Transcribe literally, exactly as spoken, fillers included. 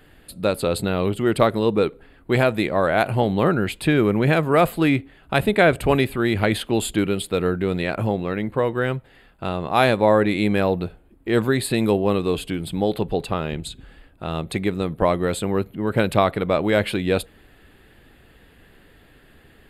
That's us now. As we were talking a little bit, we have the our at-home learners too, and we have roughly, I think I have twenty-three high school students that are doing the at-home learning program. Um, I have already emailed every single one of those students multiple times um, to give them progress, and we're we're kind of talking about. We actually yes.